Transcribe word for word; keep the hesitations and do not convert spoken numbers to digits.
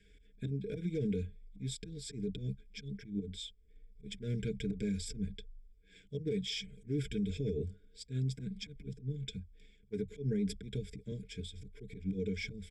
and over yonder you still see the dark Chantry woods, which mount up to the bare summit, on which, roofed and whole, stands that chapel of the martyr, where the comrades beat off the archers of the crooked Lord of Shalford.